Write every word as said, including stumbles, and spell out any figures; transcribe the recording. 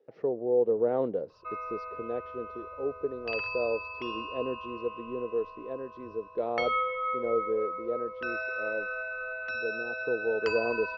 natural world around us. It's this connection to opening ourselves to the energies of the universe, the energies of God, you know, the, the energies of the natural world around us